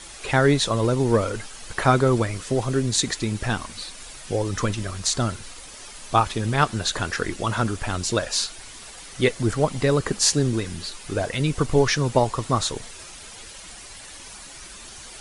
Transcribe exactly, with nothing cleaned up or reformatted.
carries on a level road a cargo weighing four hundred sixteen pounds, more than twenty-nine stone, but in a mountainous country one hundred pounds less. Yet with what delicate slim limbs, without any proportional bulk of muscle.